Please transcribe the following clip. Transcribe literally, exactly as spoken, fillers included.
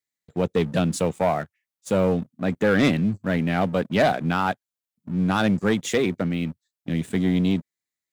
what they've done so far. So like they're in right now, but yeah, not not in great shape. I mean, you know, you figure you need